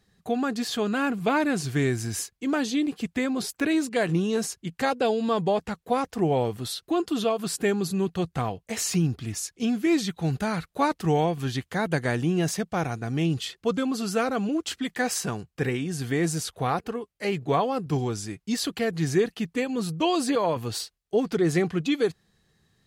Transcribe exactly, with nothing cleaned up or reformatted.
Como adicionar várias vezes. Imagine que temos três galinhas e cada uma bota quatro ovos. Quantos ovos temos no total? É simples. Em vez de contar quatro ovos de cada galinha separadamente, podemos usar a multiplicação. três vezes quatro é igual a doze. Isso quer dizer que temos doze ovos. Outro exemplo divertido.